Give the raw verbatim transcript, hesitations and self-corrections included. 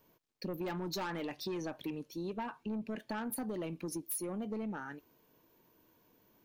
Troviamo già nella Chiesa primitiva l'importanza della imposizione delle mani.